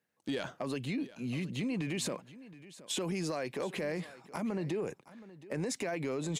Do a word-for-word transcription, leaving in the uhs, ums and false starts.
Yeah. I was like, you, yeah. you, like, you need to do something. You need to do something. So he's like, okay, so he's like, okay I'm going to do it. And this guy goes and